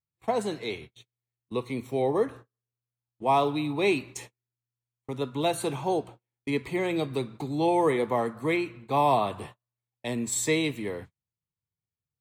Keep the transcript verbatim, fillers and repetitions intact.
present age, looking forward, while we wait for the blessed hope, the appearing of the glory of our great God and Savior,